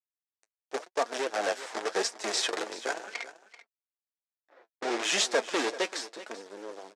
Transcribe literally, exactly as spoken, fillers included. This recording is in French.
pour parler à la foule restée sur le rivage. Et juste après le texte que nous venons d'entendre,